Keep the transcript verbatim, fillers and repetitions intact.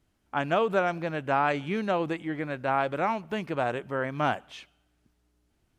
I know that I'm going to die. You know that you're going to die, but I don't think about it very much.